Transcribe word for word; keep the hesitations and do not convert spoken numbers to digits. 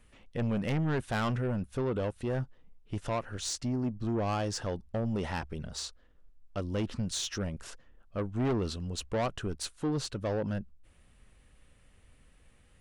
And when Amory found her in Philadelphia, he thought her steely blue eyes held only happiness. A latent strength, a realism was brought to its fullest development